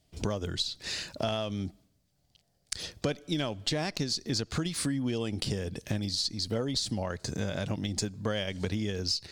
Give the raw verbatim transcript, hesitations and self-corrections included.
brothers. Um, but, you know, Jack is, is a pretty freewheeling kid, and he's he's very smart. Uh, I don't mean to brag, but he is.